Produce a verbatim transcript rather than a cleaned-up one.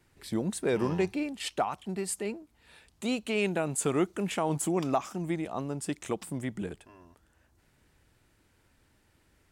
Jungs, wer runtergehen, starten das Ding. Die gehen dann zurück und schauen zu und lachen, wie die anderen sich klopfen wie blöd.